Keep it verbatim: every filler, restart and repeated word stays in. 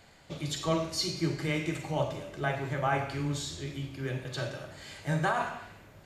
It's called C Q, creative quotient, like we have I Qs, E Q, and et cetera. And that